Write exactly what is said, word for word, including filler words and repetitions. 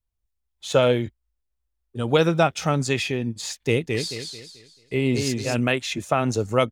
So, you know, whether that transition sticks is, is and makes you fans of rugby